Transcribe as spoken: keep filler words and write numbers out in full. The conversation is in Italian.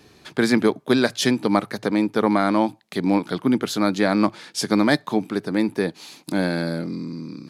Per esempio, quell'accento marcatamente romano che, mo- che alcuni personaggi hanno, secondo me è completamente ehm,